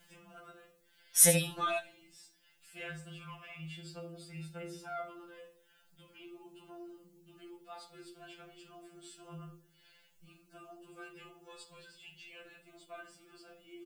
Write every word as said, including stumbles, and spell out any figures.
Sim. Mas festa geralmente são os três sábados, né? Domingo, tu não, domingo as coisas praticamente não funcionam. Então tu vai ter algumas coisas de dia, né? Tem uns barzinhos ali,